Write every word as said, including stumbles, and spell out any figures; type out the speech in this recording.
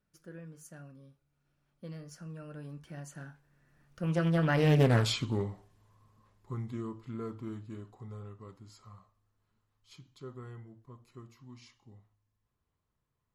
그리스도를 믿사오니 이는 성령으로 잉태하사 동정녀 마리아에게 나시고 본디오 빌라도에게 고난을 받으사 십자가에 못 박혀 죽으시고